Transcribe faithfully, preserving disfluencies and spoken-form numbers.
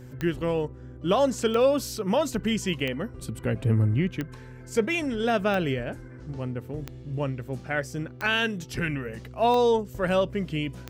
Gudrun Lancelos, Monster P C Gamer. Subscribe to him on YouTube. Sabine Lavalier. Wonderful, wonderful person. And Tunrik. All for helping keep